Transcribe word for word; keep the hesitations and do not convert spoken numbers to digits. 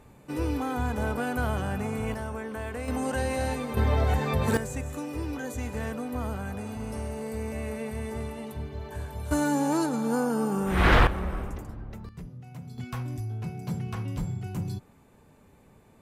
மாணவனானேன் அவள் நடைமுறையை ரசிக்கும் ரசிகனுமானே.